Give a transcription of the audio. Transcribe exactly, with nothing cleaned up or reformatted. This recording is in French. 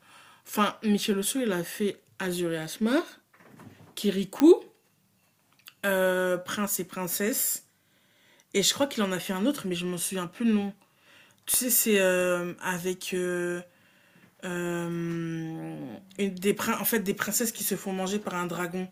Enfin, Michel Osso, il a fait Azur et Asmar, Kirikou, euh, Prince et Princesse. Et je crois qu'il en a fait un autre, mais je m'en souviens plus le nom. Tu sais, c'est euh, avec euh, euh, une, des, en fait, des princesses qui se font manger par un dragon.